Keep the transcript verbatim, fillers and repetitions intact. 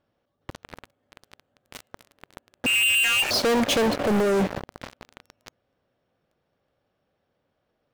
Всем чем с тобой.